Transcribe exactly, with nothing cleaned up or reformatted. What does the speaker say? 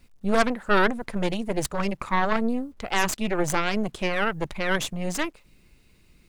You haven't heard of a committee that is going to call on you to ask you to resign the care of the parish music?